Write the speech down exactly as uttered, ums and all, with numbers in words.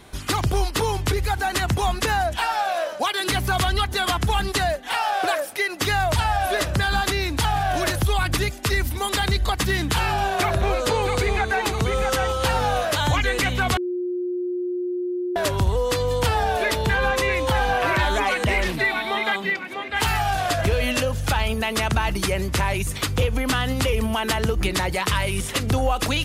Your boom boom bigger than a Bombay. Hey. What then get seven you never bonde? Hey. Black skin girl, hey. Sweet melanin. Hey. Who is so addictive, monga nicotine. Hey. Your boom boom bigger than you, bigger than you. Hey. What then get seven? Sweet melanin. Alright then. Girl, you look fine and your body entice. Every man they wanna look in at your eyes. Do a quick